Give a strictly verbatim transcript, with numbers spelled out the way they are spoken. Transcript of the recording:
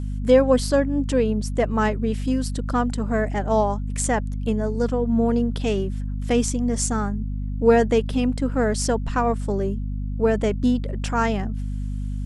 There were certain dreams that might refuse to come to her at all except in a little morning cave facing the sun, where they came to her so powerfully, where they beat a triumph.